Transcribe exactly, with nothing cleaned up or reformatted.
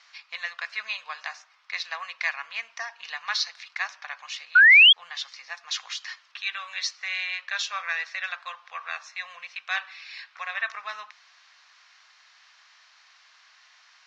en la educación e igualdad, que es la única herramienta y la más eficaz para conseguir una sociedad más justa. Quiero en este caso agradecer a la Corporación Municipal por haber aprobado